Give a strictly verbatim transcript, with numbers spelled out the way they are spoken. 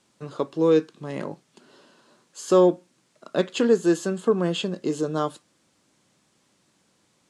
and haploid male. So actually this information is enough